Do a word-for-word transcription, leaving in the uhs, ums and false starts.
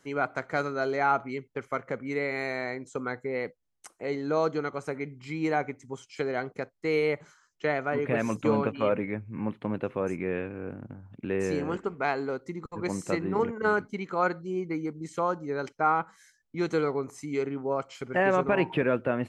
veniva attaccata dalle api, per far capire, insomma, che l'odio è una cosa che gira, che ti può succedere anche a te, cioè varie okay, questioni. Molto metaforiche, molto metaforiche. Le... Sì, molto bello. Ti dico che se non ti ricordi degli episodi, in realtà io te lo consiglio il rewatch. Perché eh, sono... ma parecchio in realtà, mi,